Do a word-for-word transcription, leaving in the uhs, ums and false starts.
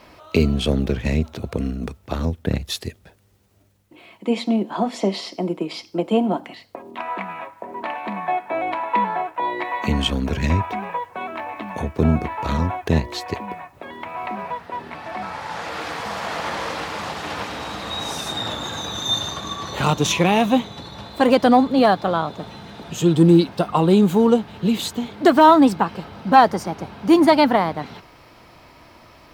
Eenzaamheid op een bepaald tijdstip. Het is nu half zes en dit is Meteen Wakker. Eenzaamheid op een bepaald tijdstip. Ga te schrijven? Vergeet een hond niet uit te laten. Zult u niet te alleen voelen, liefste? De vuilnisbakken buiten zetten, dinsdag en vrijdag.